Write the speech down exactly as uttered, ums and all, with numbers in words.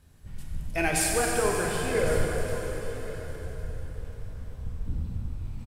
And I swept over here